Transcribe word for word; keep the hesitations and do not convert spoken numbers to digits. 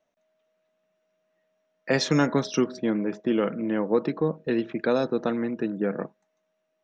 Es una construcción de estilo neogótico edificada totalmente en hierro.